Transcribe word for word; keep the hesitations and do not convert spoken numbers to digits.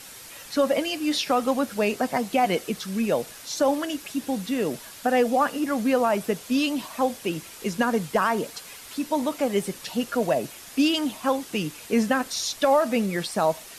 So if any of you struggle with weight, like I get it, it's real. So many people do, but I want you to realize that being healthy is not a diet. People look at it as a takeaway. Being healthy is not starving yourself